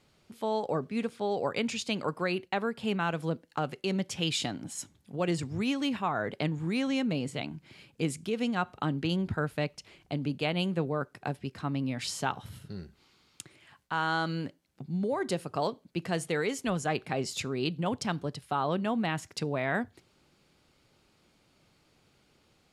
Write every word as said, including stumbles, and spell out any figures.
or beautiful or interesting or great ever came out of, of imitations. What is really hard and really amazing is giving up on being perfect and beginning the work of becoming yourself. Hmm. Um, more difficult because there is no zeitgeist to read, no template to follow, no mask to wear.